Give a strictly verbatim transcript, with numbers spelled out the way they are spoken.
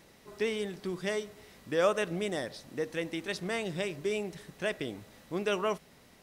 Trying to hide the other miners. The twenty-three men have been trapped underground.